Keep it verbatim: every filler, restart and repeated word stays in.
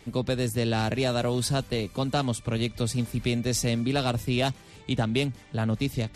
COPE desde la Ría de Arousa te contamos proyectos incipientes en Vilagarcía y también la noticia